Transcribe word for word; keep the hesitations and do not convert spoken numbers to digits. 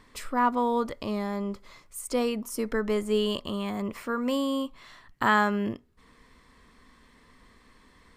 traveled and stayed super busy. And for me, um,